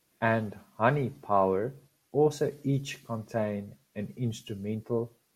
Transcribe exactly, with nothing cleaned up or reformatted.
and "Honey Power" also each contain an instrumental